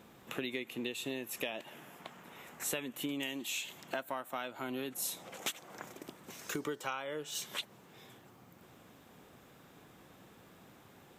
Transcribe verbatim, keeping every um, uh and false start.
pretty good condition. It's got seventeen inch F R five hundreds, Cooper tires.